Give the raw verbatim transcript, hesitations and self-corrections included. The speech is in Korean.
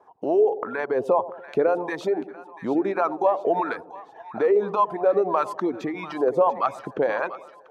오랩에서 계란 대신 요리란과 오믈렛, 내일 더 빛나는 마스크 제이준에서 마스크팩,